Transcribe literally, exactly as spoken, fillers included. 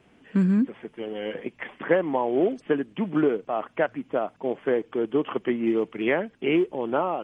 Mm-hmm. C'était euh, extrêmement haut. C'est le double par capita qu'on fait que d'autres pays européens. Et on a